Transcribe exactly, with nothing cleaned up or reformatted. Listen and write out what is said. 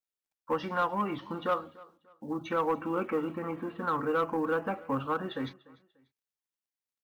Pozik nago hizkuntza gutxiagotuek egiten dituzten aurrerako urratsak pozgarri zaizkidanak.